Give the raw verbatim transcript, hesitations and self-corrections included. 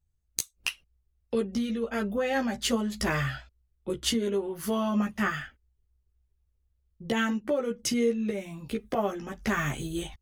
Odilo agweya macol tar ocelo obwo matar dan polo tye leng ki pol matar iye.